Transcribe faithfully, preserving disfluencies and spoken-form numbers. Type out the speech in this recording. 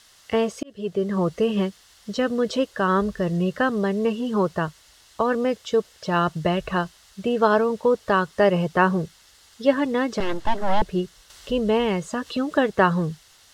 ऐसे भी दिन होते हैं जब मुझे काम करने का मन नहीं होता और मैं चुपचाप बैठा दीवारों को ताकता रहता हूँ, यह न जानते हुए भी कि मैं ऐसा क्यों करता हूँ।